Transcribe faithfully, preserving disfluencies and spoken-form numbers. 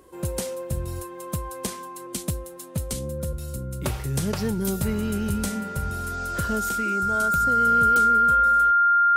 एक अजनबी हसीना से